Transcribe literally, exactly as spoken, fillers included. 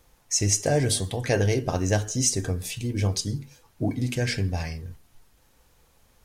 Ces stages sont encadrés par des artistes comme Philippe Genty ou Ilka Schönbein.